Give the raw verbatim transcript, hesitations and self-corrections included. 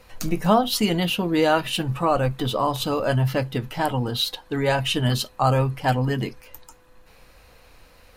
Because the initial reaction product is also an effective catalyst, the reaction is autocatalytic.